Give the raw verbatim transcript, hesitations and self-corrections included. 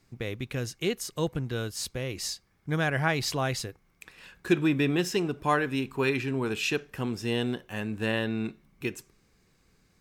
Bay, because it's open to space, no matter how you slice it. Could we be missing the part of the equation where the ship comes in and then gets